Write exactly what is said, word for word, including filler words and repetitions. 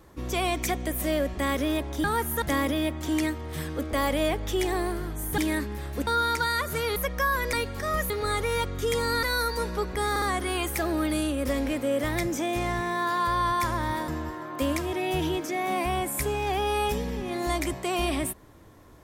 छत से उतारे अखियां उतारे अखियां उतारे अखियां सखियां आवाज़ इसका नैको से मारे अखियां नाम पुकारे सोने रंग दे रांझिया तेरे ही जैसे लगते हैं।